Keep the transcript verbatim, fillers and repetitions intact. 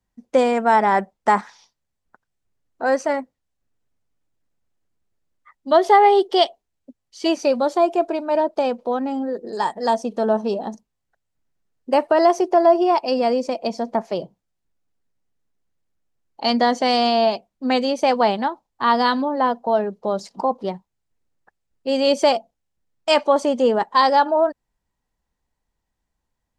Te barata. O sea, vos sabéis que, sí, sí, vos sabéis que primero te ponen la, la citología. Después la citología, ella dice, eso está feo. Entonces me dice, bueno, hagamos la colposcopia. Y dice, es positiva, hagamos